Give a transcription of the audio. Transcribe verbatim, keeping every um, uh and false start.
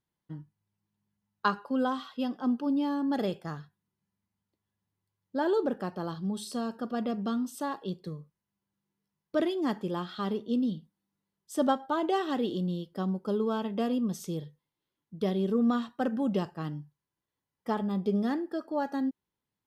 Akulah yang empunya mereka. Lalu berkatalah Musa kepada bangsa itu, peringatilah hari ini, sebab pada hari ini kamu keluar dari Mesir, dari rumah perbudakan, karena dengan kekuatan